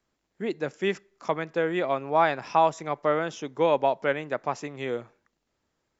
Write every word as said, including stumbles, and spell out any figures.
read the fifth commentary on why and how Singaporeans should go about planning their passing here